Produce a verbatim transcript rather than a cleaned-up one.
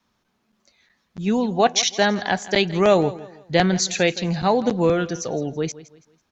You'll watch them as they grow, demonstrating how the world is always